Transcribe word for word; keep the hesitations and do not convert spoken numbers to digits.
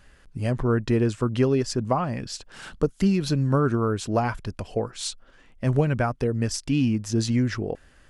The emperor did as Virgilius advised, but thieves and murderers laughed at the horse, and went about their misdeeds as usual.